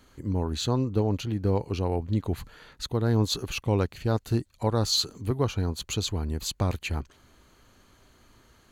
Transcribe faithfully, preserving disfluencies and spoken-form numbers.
Morrison dołączyli do żałobników, składając w szkole kwiaty oraz wygłaszając przesłanie wsparcia.